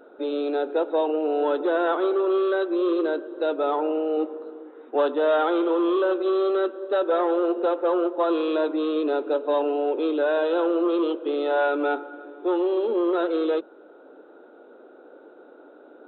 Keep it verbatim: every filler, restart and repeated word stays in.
الذين كفروا وجاعل الذين اتبعوك وجاعل الذين اتبعوك فوق الذين كفروا إلى يوم القيامة ثم إليك